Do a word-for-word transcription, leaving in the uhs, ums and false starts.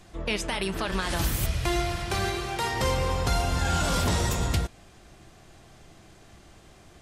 Estar informado.